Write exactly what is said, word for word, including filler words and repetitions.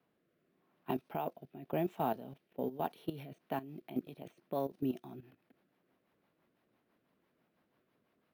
I'm proud of my grandfather for what he has done, and it has spurred me on.